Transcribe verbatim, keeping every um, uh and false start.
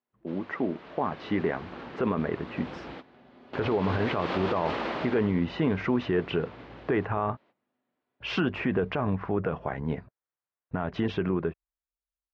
无处话凄凉这么美的句子。可是我们很少读到一个女性书写者对她逝去的丈夫的怀念。那金石录的